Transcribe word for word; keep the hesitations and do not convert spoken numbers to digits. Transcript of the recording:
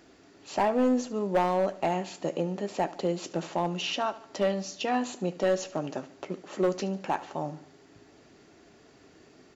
Sirens will wail as the interceptors perform sharp turns just meters from the floating platform.